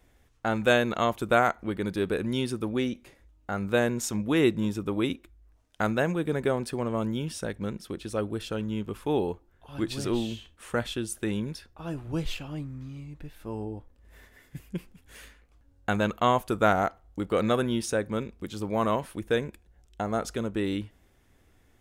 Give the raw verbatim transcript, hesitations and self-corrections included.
And then after that, we're going to do a bit of news of the week, and then some weird news of the week. And then we're going to go on to one of our new segments, which is I Wish I Knew Before, I which wish. is all Freshers themed. I wish I knew before. And then after that, we've got another new segment, which is a one-off, we think. And that's going to be